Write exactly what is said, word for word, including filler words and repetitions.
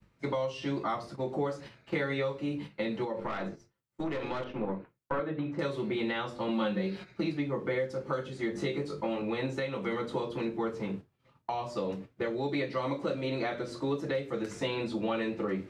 basketball shoe, obstacle course, karaoke, and door prizes, food, and much more. Further details will be announced on Monday. Please be prepared to purchase your tickets on Wednesday, November twelfth, twenty fourteen. Also, there will be a drama club meeting after school today for the scenes one and three.